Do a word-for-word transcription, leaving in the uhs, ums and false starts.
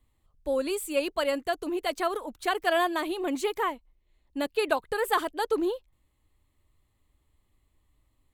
Police येईपर्यंत तुम्ही त्याच्यावर उपचार करणार नाही म्हणजे काय? नक्की डॉक्टरच आहात ना तुम्ही?